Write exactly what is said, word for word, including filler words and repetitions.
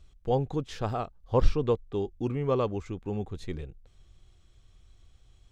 পঙ্কজ সাহা, হর্ষ দত্ত, উর্মিমালা বসু প্রমুখ ছিলেন।